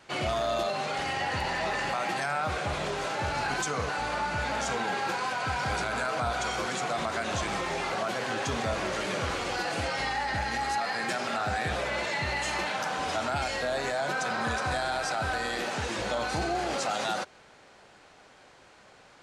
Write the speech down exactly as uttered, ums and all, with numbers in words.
Tempatnya Bejo, Solo. Biasanya Pak Jokowi suka makan di sini. Tempatnya di ujung kan Bejonya. Ini satenya menarik karena ada yang jenisnya sate tofu sangat